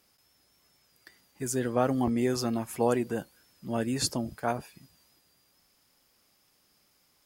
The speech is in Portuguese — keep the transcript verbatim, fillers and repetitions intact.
Reservar uma mesa na Flórida no Ariston Cafe